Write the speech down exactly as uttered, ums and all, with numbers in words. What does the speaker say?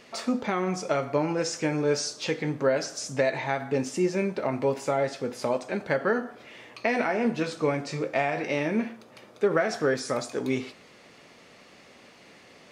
Two pounds of boneless, skinless chicken breasts that have been seasoned on both sides with salt and pepper. And I am just going to add in the raspberry sauce that we